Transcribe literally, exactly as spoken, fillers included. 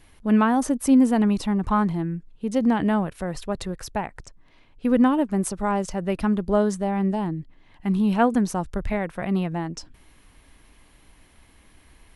When Miles had seen his enemy turn upon him, he did not know at first what to expect. He would not have been surprised had they come to blows there and then, and he held himself prepared for any event.